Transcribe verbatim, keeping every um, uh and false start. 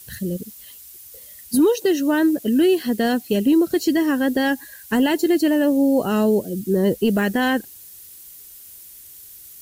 برخه لري. زموږ د ژوند لوی هدف یا لوی موخه چې ده هغه د الله جل جلاله او عبادت